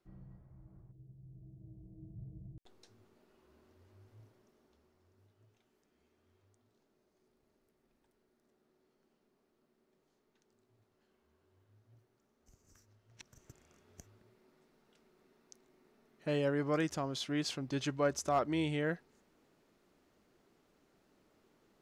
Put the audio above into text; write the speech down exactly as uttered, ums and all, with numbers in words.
Hey everybody, Thomas Reese from Digibytes dot me here.